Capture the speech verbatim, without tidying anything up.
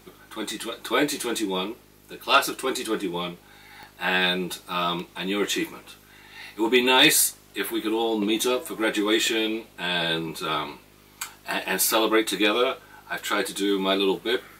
twenty twenty-one, the class of twenty twenty-one, and um, and your achievement. It would be nice if we could all meet up for graduation and um, and, and celebrate together. I've tried to do my little bit